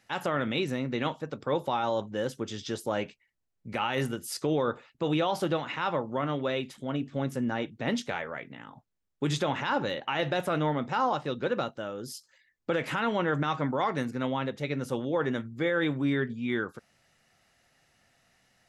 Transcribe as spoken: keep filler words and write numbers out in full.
stats aren't amazing. They don't fit the profile of this, which is just like guys that score. But we also don't have a runaway twenty points a night bench guy right now. We just don't have it. I have bets on Norman Powell. I feel good about those. But I kind of wonder if Malcolm Brogdon is going to wind up taking this award in a very weird year for